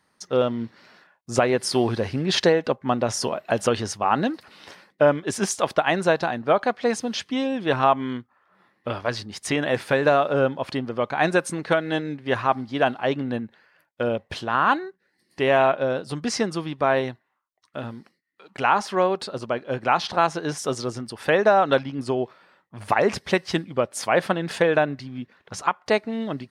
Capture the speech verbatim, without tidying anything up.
ähm, sei jetzt so dahingestellt, ob man das so als solches wahrnimmt. Ähm, es ist auf der einen Seite ein Worker-Placement-Spiel. Wir haben, äh, weiß ich nicht, zehn, elf Felder, äh, auf denen wir Worker einsetzen können. Wir haben jeder einen eigenen äh, Plan, der äh, so ein bisschen so wie bei ähm, Glass Road, also bei äh, Glasstraße ist. Also da sind so Felder und da liegen so Waldplättchen über zwei von den Feldern, die das abdecken und die